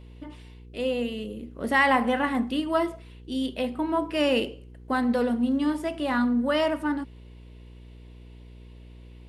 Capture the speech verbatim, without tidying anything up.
eh, o sea, las guerras antiguas, y es como que cuando los niños se quedan huérfanos,